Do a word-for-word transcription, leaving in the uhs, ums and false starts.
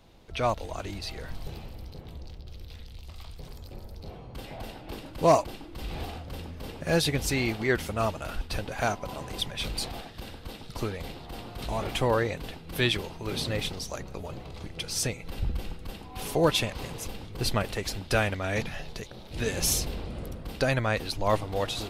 the job a lot easier. Well, as you can see, weird phenomena tend to happen on these missions, including auditory and visual hallucinations like the one we've just seen. Four champions. This might take some dynamite. Take this. Dynamite is Larva Mortis'